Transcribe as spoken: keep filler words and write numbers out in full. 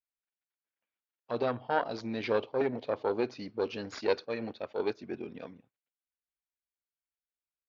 آدم‌ها از نژادهای متفاوتی با جنسیت‌های متفاوتی به دنیا میان.